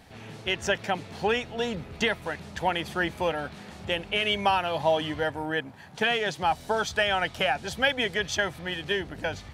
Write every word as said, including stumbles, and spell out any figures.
It's a completely different twenty-three footer than any monohull you've ever ridden. Today is my first day on a Cat. This may be a good show for me to do because